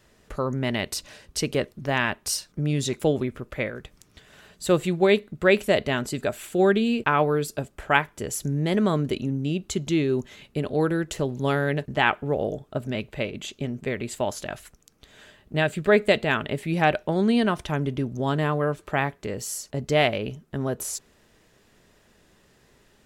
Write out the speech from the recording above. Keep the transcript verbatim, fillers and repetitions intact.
per minute to get that music fully prepared. So if you break, break that down, so you've got forty hours of practice minimum that you need to do in order to learn that role of Meg Page in Verdi's Falstaff. Now, if you break that down, if you had only enough time to do one hour of practice a day, and let's